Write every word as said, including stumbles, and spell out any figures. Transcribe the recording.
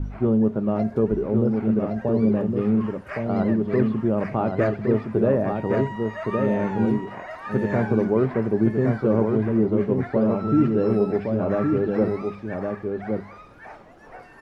dealing with a non-COVID illness. He ended up playing in that game. Uh, he was supposed to be on a podcast with us today, actually. And he took a time for the worst over the weekend, so hopefully he is able to play on Tuesday. We'll see how that goes. We'll see how that goes. But